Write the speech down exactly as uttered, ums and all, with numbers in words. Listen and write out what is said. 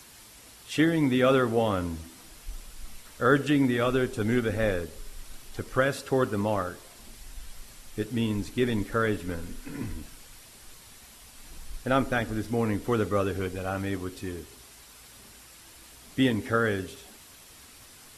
cheering the other one, urging the other to move ahead, to press toward the mark. It means give encouragement. And I'm thankful this morning for the brotherhood that I'm able to be encouraged